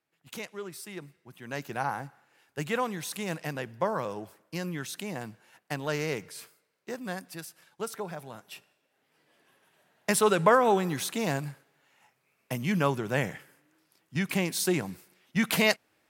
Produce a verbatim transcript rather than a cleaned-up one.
You can't really see them with your naked eye. They get on your skin and they burrow in your skin and lay eggs. Isn't that just, let's go have lunch. And so they burrow in your skin and you know they're there. You can't see them. You can't